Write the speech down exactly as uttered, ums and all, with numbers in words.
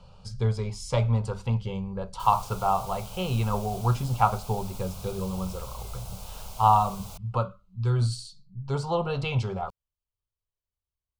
There's a segment of thinking that talks about like, hey, you know, well, we're choosing Catholic schools because they're the only ones that are open. Um, but there's there's a little bit of danger in that.